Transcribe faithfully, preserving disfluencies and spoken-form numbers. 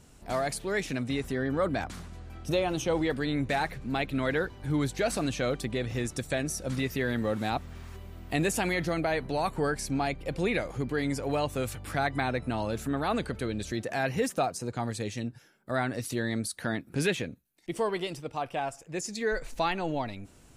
our exploration of the Ethereum roadmap. Today on the show, we are bringing back Mike Neudert, who was just on the show to give his defense of the Ethereum roadmap. And this time we are joined by Blockworks' Mike Ippolito, who brings a wealth of pragmatic knowledge from around the crypto industry to add his thoughts to the conversation around Ethereum's current position. Before we get into the podcast, this is your final warning.